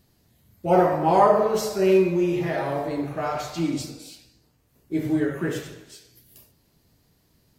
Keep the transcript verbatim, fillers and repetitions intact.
What a marvelous thing we have in Christ Jesus if we are Christians.